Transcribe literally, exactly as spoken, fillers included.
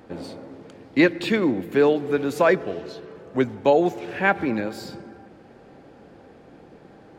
It too filled the disciples with both happiness